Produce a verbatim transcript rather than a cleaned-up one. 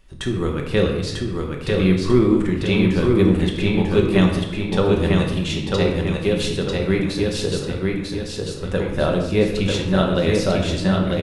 The tutor of Achilles, tutor of Achilles, to be approved or deemed to have given his people good counsel, told him that he should take him a gift of the Greeks, but that without a gift he should not lay aside, should not lay